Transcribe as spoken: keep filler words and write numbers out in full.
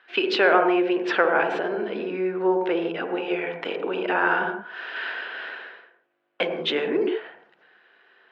future on the events horizon, you will be aware that we are in June.